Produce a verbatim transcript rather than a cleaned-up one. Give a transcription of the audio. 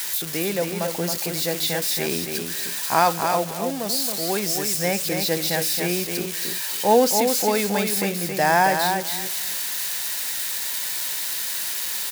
dele, alguma coisa que ele já tinha feito, algumas coisas, né, que ele já tinha feito, ou se foi uma enfermidade.